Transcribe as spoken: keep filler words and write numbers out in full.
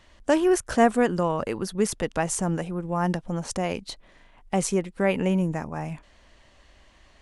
Though he was clever at law, it was whispered by some that he would wind up on the stage, as he had great leaning that way.